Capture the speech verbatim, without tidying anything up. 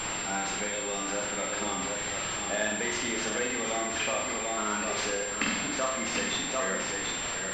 and it's available on Delta dot com. And basically it's a radio alarm clock and it's a docking station. Docking station.